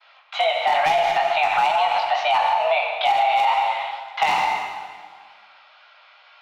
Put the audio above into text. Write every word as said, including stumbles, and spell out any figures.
Titeln Racen träffar inte speciellt mycket.